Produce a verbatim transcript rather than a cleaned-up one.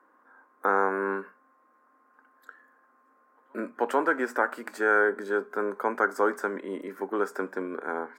Um, początek jest taki, gdzie, gdzie ten kontakt z ojcem i, i w ogóle z tym, tym